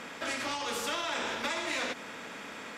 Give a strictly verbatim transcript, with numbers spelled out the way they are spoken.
Be called a son, maybe a